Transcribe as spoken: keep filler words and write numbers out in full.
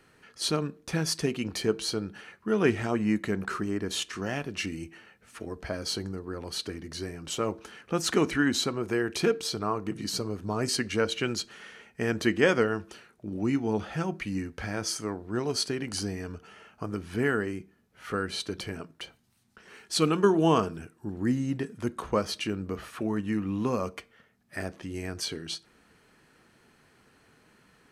some test-taking tips, and really how you can create a strategy for passing the real estate exam. So let's go through some of their tips, and I'll give you some of my suggestions, and together we will help you pass the real estate exam on the very first attempt. So number one, read the question before you look at the answers.